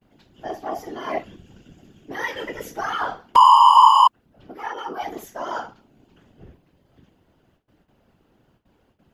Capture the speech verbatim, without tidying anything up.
First person, no. No, look at the scar. Look how I wear the scar.